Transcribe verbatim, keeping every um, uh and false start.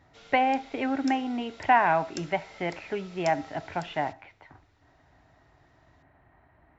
Beth yw'r meini prawf i fesur llwyddiant y prosiect?